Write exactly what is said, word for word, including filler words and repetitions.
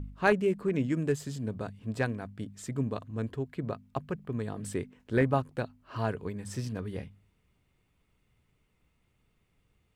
ꯍꯥꯏꯗꯤ ꯑꯩꯈꯣꯏꯅ ꯌꯨꯝꯗ ꯁꯤꯖꯤꯟꯅꯕ ꯍꯤꯟꯖꯥꯡ ꯅꯥꯄꯤ ꯁꯤꯒꯨꯝꯕ ꯃꯟꯊꯣꯛꯈꯤꯕ ꯑꯄꯠꯄ ꯃꯌꯥꯝꯁꯦ ꯂꯩꯕꯥꯛꯇ ꯍꯥꯔ ꯑꯣꯏꯅ ꯁꯤꯖꯤꯟꯅꯕ ꯌꯥꯏ꯫